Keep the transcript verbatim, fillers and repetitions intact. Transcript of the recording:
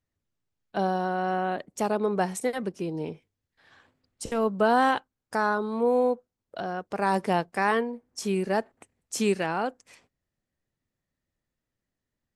Eee, cara membahasnya begini, coba kamu, eee, peragakan Jirat Gerald